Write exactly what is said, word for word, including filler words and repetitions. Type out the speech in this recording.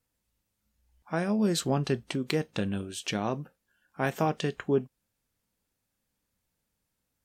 I always wanted to get a nose job. I thought it would